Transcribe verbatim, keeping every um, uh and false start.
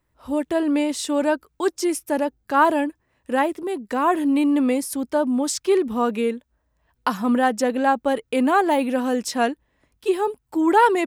होटलमे शोरक उच्च स्तरक कारण रातिमे गाढ़ निन्नमे सूतब मोश्किल भऽ गेल, आ हमरा जगला पर एना लागि रहल छल कि हम कूड़ामे